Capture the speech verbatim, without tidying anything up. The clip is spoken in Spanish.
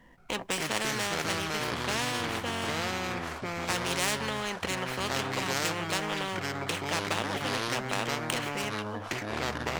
empezaron a salir de su casa, a mirarnos entre nosotros como preguntándonos, ¿escapamos o no escapamos? ¿Qué hacemos?